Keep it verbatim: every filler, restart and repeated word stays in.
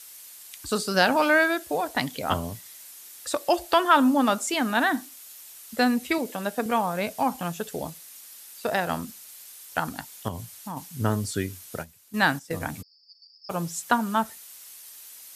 Så, så där håller det väl på, tänker jag. Ja. Så åtta och en halv månad senare, den fjortonde februari arton tjugotvå, så är de framme. Ja. Ja. Nancy Frank. Nancy Frank. Ja. Har de stannat